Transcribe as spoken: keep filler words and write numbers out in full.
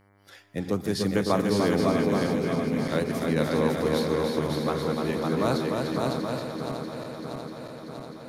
Entonces siempre parto de una vez decidida todo, pues más, más, más, más, más, más, más.